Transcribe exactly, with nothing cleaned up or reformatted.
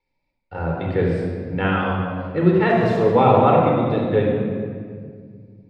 Uh, because now and we've had this for a while, a lot of people didn't didn't